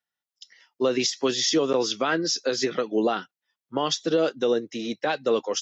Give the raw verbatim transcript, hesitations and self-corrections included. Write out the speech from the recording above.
La disposició dels vans és irregular, mostra de l'antiguitat de la construcció.